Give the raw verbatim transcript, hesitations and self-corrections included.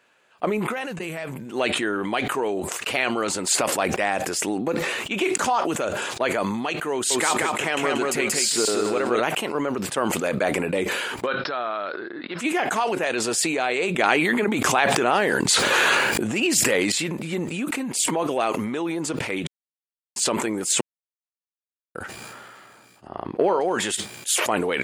I mean, granted, they have like your micro cameras and stuff like that. This little, but you get caught with a like a microscopic oh, camera, camera that takes, that takes uh, whatever. I can't remember the term for that back in the day. But uh, if you got caught with that as a C I A guy, you're going to be clapped in irons. These days, you, you you can smuggle out millions of pages, something that's um, or or just find a way to